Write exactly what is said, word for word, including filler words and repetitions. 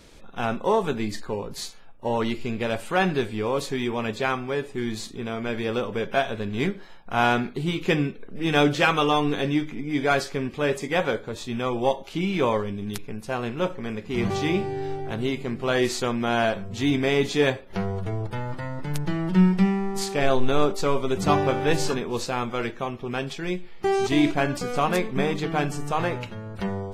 um, over these chords. Or you can get a friend of yours who you want to jam with, who's, you know, maybe a little bit better than you. Um, he can, you know, jam along, and you you guys can play together because you know what key you're in, and you can tell him, look, I'm in the key of G, and he can play some uh, G major scale notes over the top of this, and it will sound very complementary. G pentatonic, major pentatonic.